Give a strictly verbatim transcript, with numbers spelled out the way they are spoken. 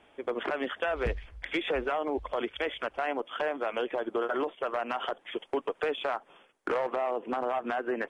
בכלל מכתב, כפי שהזהרנו כבר לפני שנתיים אתכם, ואמריקה הגדולה לא שבעה נחת בשותפות בפשע, לא עבר זמן רב מאז זה